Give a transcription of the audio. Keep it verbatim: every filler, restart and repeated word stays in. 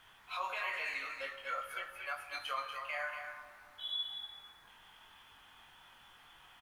How can I tell you that you're fit enough to join the camp?